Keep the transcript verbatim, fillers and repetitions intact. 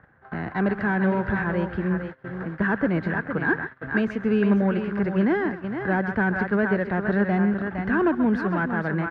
ඇමරිකානු ප්‍රහාරයකින් ඝාතනයට ලක් වුණා. මේ සිදුවීම මූලික කරගෙන රාජතාන්ත්‍රිකව දෙරට අතර දැන් ඉතාමත් මුන්සුම් වාතාවරණයක්